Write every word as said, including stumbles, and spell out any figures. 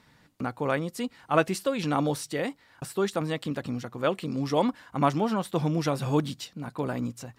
na koľajnici, ale ty stojíš na moste a stojíš tam s nejakým takým už ako veľkým mužom a máš možnosť toho muža zhodiť na koľajnice.